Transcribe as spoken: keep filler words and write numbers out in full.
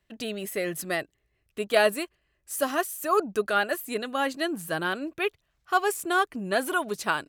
T V sales man تکیاز سہ آسہ سیوٚد دکانس ینہٕ واجنین زنانن پیٹھ ہاوسناک نظرو وچھان۔